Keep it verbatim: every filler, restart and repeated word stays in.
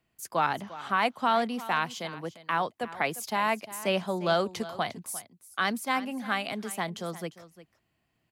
Squad, high quality fashion without the price tag. Say hello to Quince. I'm snagging high-end essentials like